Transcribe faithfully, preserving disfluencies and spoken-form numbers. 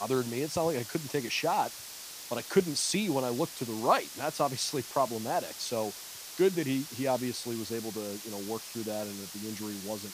bothered me. It's not like I couldn't take a shot, but I couldn't see when I looked to the right. That's obviously problematic. So good that he he obviously was able to, you know, work through that and that the injury wasn't